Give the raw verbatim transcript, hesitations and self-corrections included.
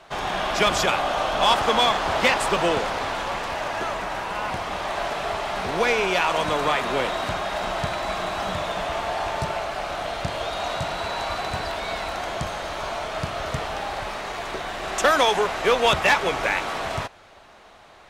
Jump shot. Off the mark. Gets the board. Way out on the right wing. Turnover. He'll want that one back.